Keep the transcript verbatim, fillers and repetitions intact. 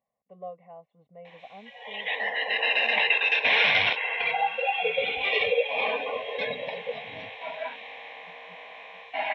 The log house was made of unscored